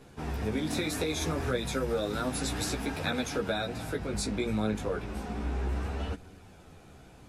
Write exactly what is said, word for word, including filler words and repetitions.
The military station operator will announce a specific amateur band frequency being monitored.